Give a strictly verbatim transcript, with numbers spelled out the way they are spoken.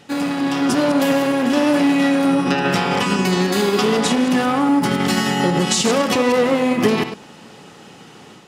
Your baby